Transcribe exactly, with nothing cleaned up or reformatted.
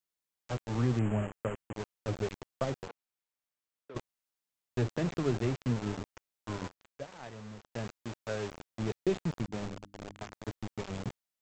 I really want to start to work a good cycle. So the centralization is, is bad in the sense because the efficiency gain, the efficiency gain